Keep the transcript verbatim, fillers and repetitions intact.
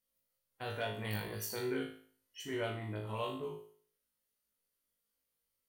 Eltelt néhány esztendő, s mivel minden halandó,